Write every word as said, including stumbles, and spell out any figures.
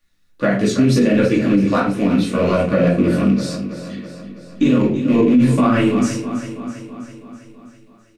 practice groups that end up becoming platforms for a lot of private equity funds. You know, what we find